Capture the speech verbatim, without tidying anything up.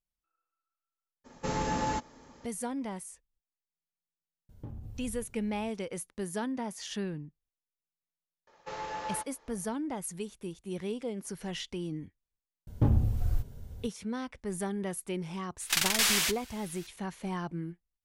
Besonders. Dieses Gemälde ist besonders schön. Es ist besonders wichtig, die Regeln zu verstehen. Ich mag besonders den Herbst, weil die Blätter sich verfärben.